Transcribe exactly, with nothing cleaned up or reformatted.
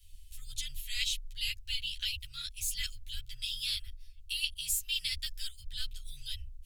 Frozen fresh blackberry आइटमां इसलै उपलब्ध नेईं हैन, एह् इस म्हीनै तक्कर उपलब्ध होङन।